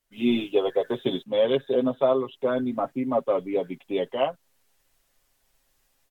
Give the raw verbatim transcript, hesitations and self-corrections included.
βγει για δεκατέσσερις μέρες, ένας άλλος κάνει μαθήματα διαδικτυακά